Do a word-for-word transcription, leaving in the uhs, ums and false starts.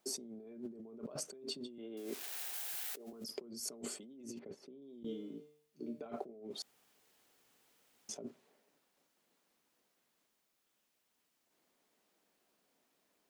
assim, né? Demanda bastante de ter uma disposição física, assim, e lidar com os... sabe?